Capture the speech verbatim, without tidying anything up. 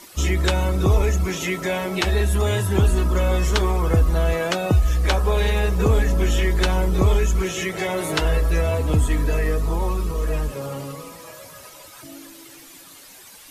Бжигам дождь, бжигам, еле свои слезы прошу, родная. Капает дождь, бжигам, дождь, бжигам, знай ты одно, всегда я буду рядом.